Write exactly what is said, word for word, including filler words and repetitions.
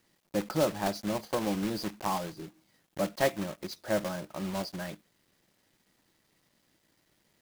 The club has no formal music policy, but techno is prevalent on most nights.